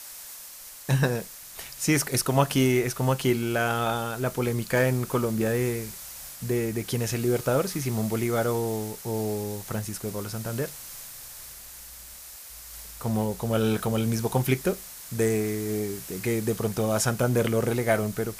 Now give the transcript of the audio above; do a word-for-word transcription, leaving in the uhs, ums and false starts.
Sí, es, es como aquí, es como aquí la, la polémica en Colombia de, de, de quién es el libertador, si Simón Bolívar o, o Francisco de Pablo Santander. Como, como, el, como el mismo conflicto de, de que de pronto a Santander lo relegaron, pero